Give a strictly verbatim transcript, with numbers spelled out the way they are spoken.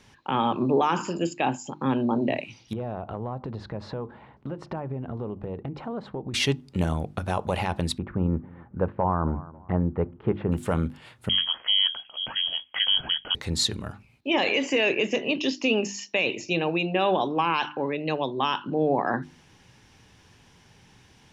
Um, lots to discuss on Monday. Yeah, a lot to discuss. So let's dive in a little bit and tell us what we should know about what happens between the farm and the kitchen from, from the consumer. Yeah, it's a it's an interesting space. You know, we know a lot, or we know a lot more